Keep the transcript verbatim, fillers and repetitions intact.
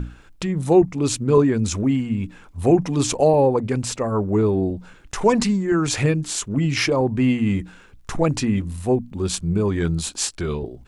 Devoteless millions we, voteless all against our will, twenty years hence we shall be twenty voteless millions still.